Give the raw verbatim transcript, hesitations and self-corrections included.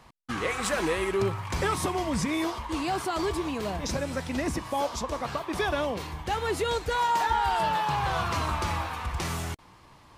Em janeiro... Eu sou o Mumuzinho. E eu sou a Ludmilla. E estaremos aqui nesse palco Só Toca Top Verão. Tamo junto! É!